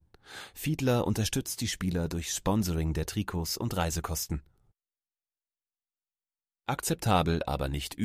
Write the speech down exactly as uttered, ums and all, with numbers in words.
Fiedler unterstützt die Spieler durch Sponsoring der Trikots und Reisekosten. Akzeptabel, aber nicht